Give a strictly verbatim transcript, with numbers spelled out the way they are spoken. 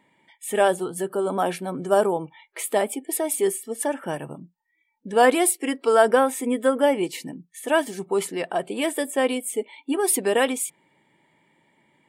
Сразу за Колымажным двором, кстати, по соседству с Архаровым. Дворец предполагался недолговечным. Сразу же после отъезда царицы его собирались